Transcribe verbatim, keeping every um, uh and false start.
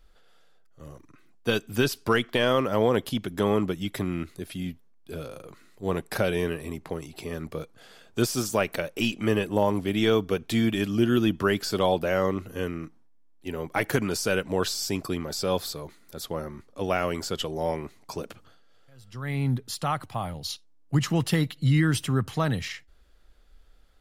Um, that this breakdown, I want to keep it going, but you can, if you uh, want to cut in at any point, you can. But this is like a eight minute long video, but dude, it literally breaks it all down. And, you know, I couldn't have said it more succinctly myself, so that's why I'm allowing such a long clip. Has drained stockpiles, which will take years to replenish.